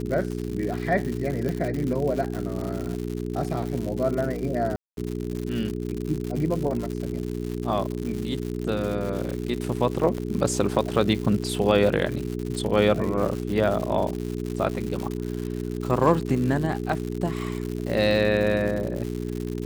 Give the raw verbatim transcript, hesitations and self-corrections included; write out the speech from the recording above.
بس بيبقى حافز يعني دافع ليه اللي هو لا انا اسعى في الموضوع اللي انا ايه امم اجيب اجيب اكبر مكسب يعني. اه جيت آه، جيت في فترة، بس الفترة دي كنت صغير يعني صغير ايوه فيها اه ساعة الجامعة. قررت ان انا افتح آه